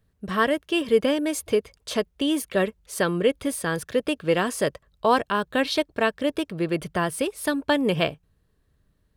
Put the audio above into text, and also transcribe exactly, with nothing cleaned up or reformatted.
भारत के हृदय में स्थित छत्तीसगढ़ समृद्ध सांस्कृतिक विरासत और आकर्षक प्राकृतिक विविधता से संपन्न है।